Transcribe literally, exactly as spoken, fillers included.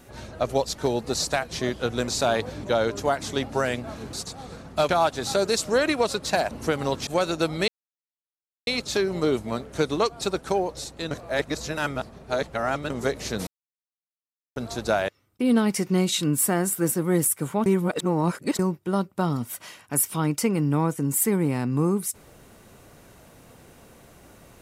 of what's called the Statute of Limitations go to actually bring charges. So this really was a test criminal whether the Me Too movement could look to the courts in conviction today. The United Nations says there's a risk of what a bloodbath as fighting in northern Syria moves